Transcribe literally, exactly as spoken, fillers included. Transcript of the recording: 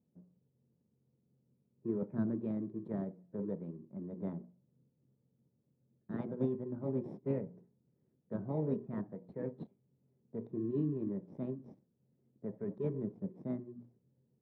He will come again to judge the living and the dead. I believe in the Holy Spirit, the Holy Catholic Church, the communion of saints, the forgiveness of sins,